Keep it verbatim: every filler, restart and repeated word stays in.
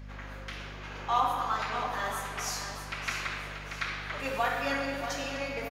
of amino acids. Okay, what we are going to change